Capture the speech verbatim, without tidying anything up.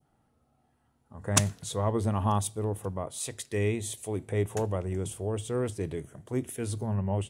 Okay, so I was in a hospital for about six days, fully paid for by the U S Forest Service. They did a complete physical and emotional